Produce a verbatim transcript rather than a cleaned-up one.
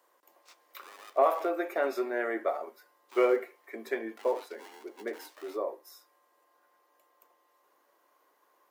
After the Canzoneri bout, Berg continued boxing with mixed results.